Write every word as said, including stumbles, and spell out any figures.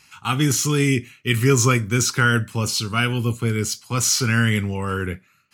Obviously, it feels like this card plus Survival of the Fittest plus Cenarian Ward